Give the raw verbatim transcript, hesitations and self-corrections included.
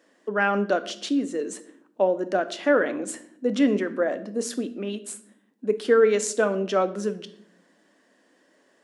the round Dutch cheeses, all the Dutch herrings, the gingerbread, the sweetmeats, the curious stone jugs of